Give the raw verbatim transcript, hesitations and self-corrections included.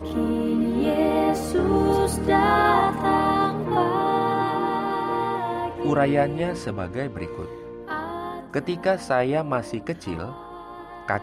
Kini Yesus datang pagi. Urayanya sebagai berikut. Ketika saya masih kecil,